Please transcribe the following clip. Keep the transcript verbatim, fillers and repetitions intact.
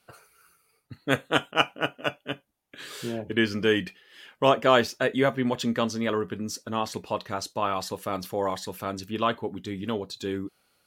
Yeah. It is indeed. Right, guys, uh, you have been watching Guns and Yellow Ribbons, an Arsenal podcast by Arsenal fans for Arsenal fans. If you like what we do, you know what to do.